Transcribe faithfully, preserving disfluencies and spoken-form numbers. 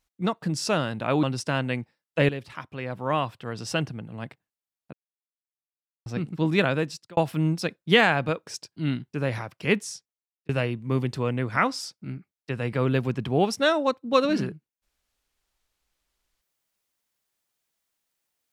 not concerned. I was understanding they lived happily ever after as a sentiment. I'm like, I was like, well, you know, they just go off and it's like, yeah, but mm. do they have kids? Do they move into a new house? Mm. Do they go live with the dwarves now? What what is mm. it?